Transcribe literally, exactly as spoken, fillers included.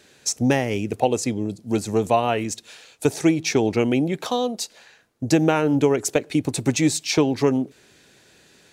In May, the policy was revised for three children. I mean, you can't demand or expect people to produce children